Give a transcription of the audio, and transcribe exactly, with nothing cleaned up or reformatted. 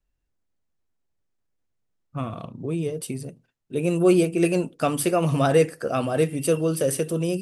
हाँ वही है चीज है। लेकिन वही है कि लेकिन कम से कम हमारे हमारे फ्यूचर गोल्स ऐसे तो नहीं है